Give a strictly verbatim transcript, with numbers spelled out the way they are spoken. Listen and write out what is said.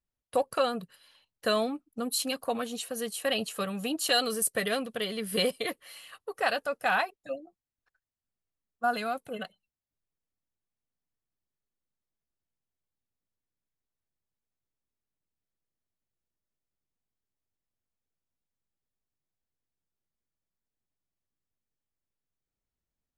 tocando. Então, não tinha como a gente fazer diferente. Foram vinte anos esperando para ele ver o cara tocar, então valeu a pena.